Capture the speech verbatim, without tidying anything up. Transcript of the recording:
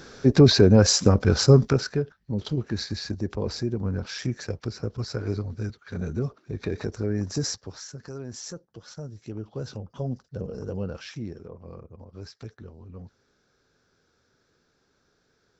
est au Sénat assistant personne parce qu'on trouve que c'est, c'est dépassé la monarchie, que ça n'a pas, pas sa raison d'être au Canada, et que quatre-vingt-dix pour cent, quatre-vingt-sept pour cent des Québécois sont contre la, la monarchie, alors on respecte leur volonté.